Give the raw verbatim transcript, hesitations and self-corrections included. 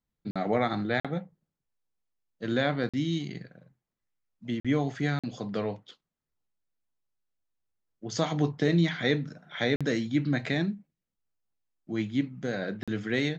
عبارة عن لعبة، اللعبة دي بيبيعوا فيها مخدرات، وصاحبه التاني هيبدأ هيبدأ يجيب مكان ويجيب دليفرية